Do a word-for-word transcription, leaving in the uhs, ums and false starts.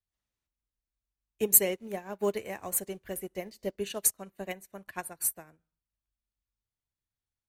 Im selben Jahr wurde er außerdem Präsident der Bischofskonferenz von Kasachstan.